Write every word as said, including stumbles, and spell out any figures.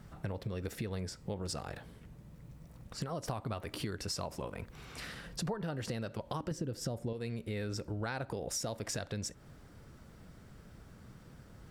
and ultimately the feelings will reside. So now let's talk about the cure to self-loathing. It's important to understand that the opposite of self-loathing is radical self-acceptance.